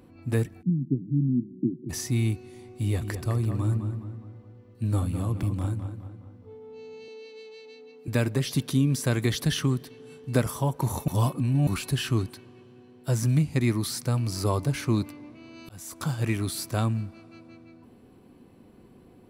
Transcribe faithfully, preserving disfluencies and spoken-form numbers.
در این جهان بی‌کسی یکتای من، نایاب من. در دشت کیم سرگشته شد، در خاک و خون گشته شد. از مهر رستم زاده شد، از قهر رستم